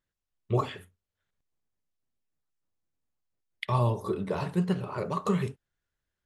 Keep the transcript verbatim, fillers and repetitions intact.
مجحف. اه، عارف انت اللي بكره